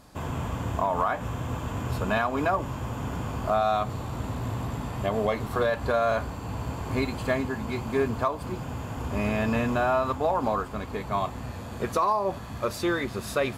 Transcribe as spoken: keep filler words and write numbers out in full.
All right, so now we know. Uh, now we're waiting for that uh, heat exchanger to get good and toasty, and then uh, the blower motor is going to kick on. It's all a series of safety